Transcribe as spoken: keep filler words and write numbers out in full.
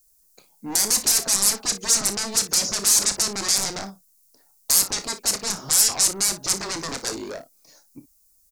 मैंने क्या कहा कि जो हमें ये दस हजार रुपए मिला है ना, आप एक एक करके हाँ और ना जल्दी जल्दी बताइएगा।